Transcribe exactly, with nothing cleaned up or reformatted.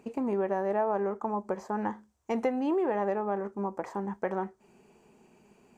que mi verdadero valor como persona. Entendí mi verdadero valor como persona, perdón.